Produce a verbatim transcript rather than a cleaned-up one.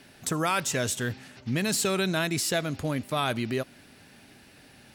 to Rochester, Minnesota ninety-seven point five. You'll be